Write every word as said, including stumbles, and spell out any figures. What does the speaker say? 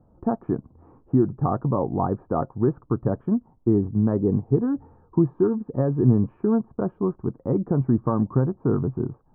protection. Here to talk about livestock risk protection is Megan Hitter, who serves as an insurance specialist with AgCountry Farm Credit Services.